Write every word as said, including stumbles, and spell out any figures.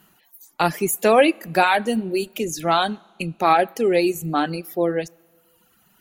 A historic garden week is run in part to raise money for restoration.